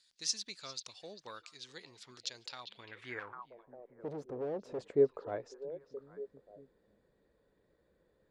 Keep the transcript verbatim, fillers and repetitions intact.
This is because the whole work is written from the Gentile point of view. It is the world's history of Christ.